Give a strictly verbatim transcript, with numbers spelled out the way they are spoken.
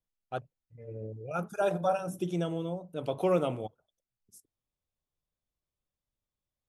あ、えーワークライフバランス的なもの、やっぱコロナも